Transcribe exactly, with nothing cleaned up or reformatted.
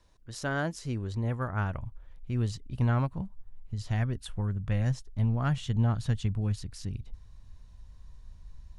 Besides, he was never idle. He was economical, his habits were the best, and why should not such a boy succeed?